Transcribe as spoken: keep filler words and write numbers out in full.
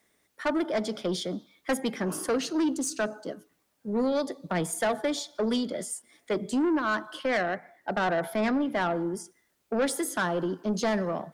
Public education has become socially destructive, ruled by selfish elitists that do not care about our family values or society in general.